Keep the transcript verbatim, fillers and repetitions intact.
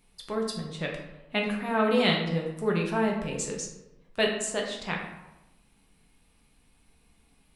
sportsmanship and crowd in to forty-five paces, but such tact